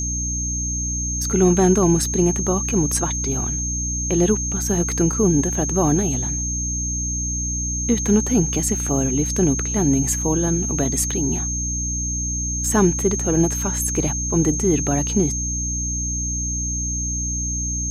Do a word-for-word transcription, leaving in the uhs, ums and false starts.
Skulle hon vända om och springa tillbaka mot Svartejörn eller ropa så högt hon kunde för att varna Elin? Utan att tänka sig för lyfte hon upp klänningsfållen och började springa. Samtidigt höll hon ett fast grepp om det dyrbara knyt